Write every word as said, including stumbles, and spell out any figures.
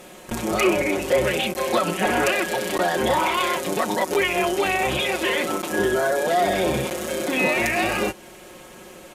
Where, where is it? Right away.